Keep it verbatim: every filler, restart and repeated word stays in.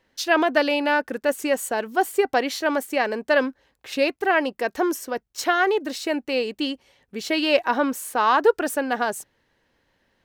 श्रमदलेन कृतस्य सर्वस्य परिश्रमस्य अनन्तरं क्षेत्राणि कथं स्वच्छानि दृश्यन्ते इति विषये अहं साधु प्रसन्नः अस्मि।